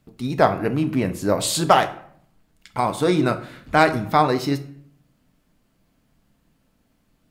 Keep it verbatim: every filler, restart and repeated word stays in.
抵挡人民币贬值哦失败，好，所以呢，大家引发了一些